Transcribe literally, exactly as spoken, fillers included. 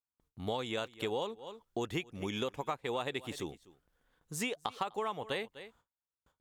মই ইয়াত কেৱল অধিক মূল্য থকা সেৱাহে দেখিছোঁ, যি আশা কৰা মতে